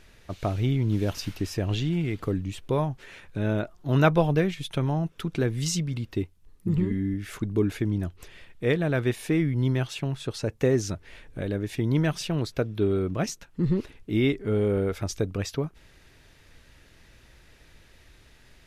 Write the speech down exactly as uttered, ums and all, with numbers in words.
à Paris, Université Cergy, école du sport, euh, on abordait justement toute la visibilité mmh. du football féminin. Elle, elle avait fait une immersion sur sa thèse. Elle avait fait une immersion au stade de Brest, mmh. et, euh, enfin stade brestois.